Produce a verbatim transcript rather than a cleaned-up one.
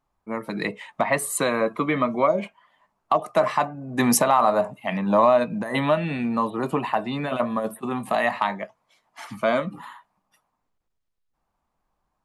مش عارف قد ايه بحس آه، توبي ماجواير اكتر حد مثال على ده، يعني اللي هو دايما نظرته الحزينه لما يتصدم في اي حاجه. فاهم.